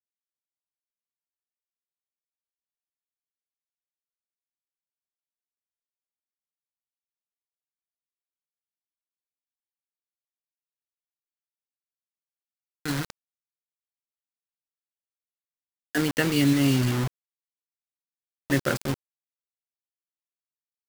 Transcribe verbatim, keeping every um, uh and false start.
A mí también me, me pasó.